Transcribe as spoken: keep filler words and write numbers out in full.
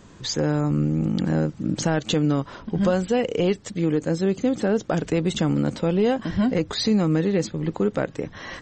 საარჩევნო უბანზე ერთ ბიულეტენზე ვიქნებით, სადაც პარტიების ჩამონათვალია ექვსი ნომერი რესპუბლიკური პარტია.